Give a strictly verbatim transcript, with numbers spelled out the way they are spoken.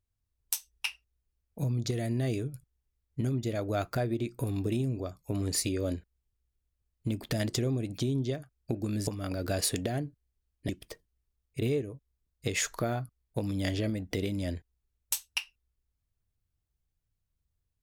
Omugyera Nile n'omugyera gwa kabiri omu buringwa omu nsi yoona. Nigutandikira omuri Jinja gugumize omu manga ga Sudan na Egypt. Reero eshuka omu nyanja Mediterranean.